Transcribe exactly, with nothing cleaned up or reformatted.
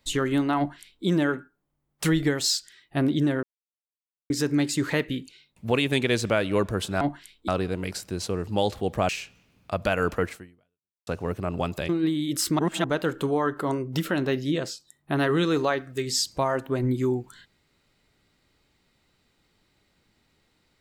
your, you know, inner triggers and inner things that makes you happy. What do you think it is about your personality that makes this sort of multiple approach a better approach for you? It's like working on one thing. It's much better to work on different ideas. And I really like this part when you